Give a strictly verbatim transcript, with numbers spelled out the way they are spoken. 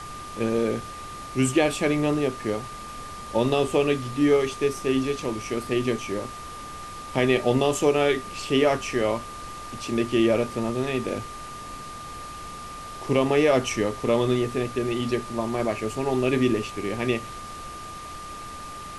Ee, rüzgar Sharingan'ı yapıyor. Ondan sonra gidiyor işte Sage'e çalışıyor. Sage açıyor. Hani ondan sonra şeyi açıyor. İçindeki yaratığın adı neydi? Kurama'yı açıyor. Kurama'nın yeteneklerini iyice kullanmaya başlıyor. Sonra onları birleştiriyor. Hani